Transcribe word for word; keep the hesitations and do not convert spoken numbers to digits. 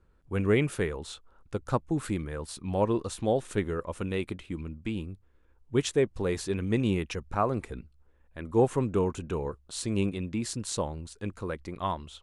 When rain fails, the Kapu females model a small figure of a naked human being, which they place in a miniature palanquin, and go from door to door singing indecent songs and collecting alms.